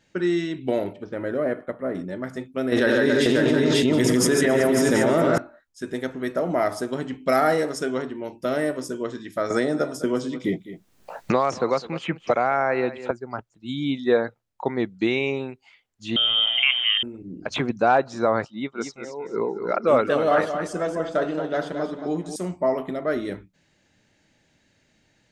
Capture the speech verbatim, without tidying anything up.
sempre bom, tipo assim, a melhor época para ir, né? Mas tem que planejar direitinho, direitinho, porque se você vier uma semana, você tem que aproveitar o máximo. Você gosta de praia, você gosta de montanha, você gosta de fazenda, você gosta de quê? Nossa, eu gosto muito de praia, de fazer uma trilha, comer bem, de atividades ao ar livre, assim, eu, eu, eu adoro. Então eu acho que você vai gostar de um lugar chamado Morro de São Paulo, aqui na Bahia.